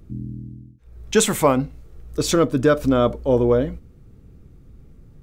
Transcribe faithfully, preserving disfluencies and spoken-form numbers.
Just for fun, let's turn up the depth knob all the way.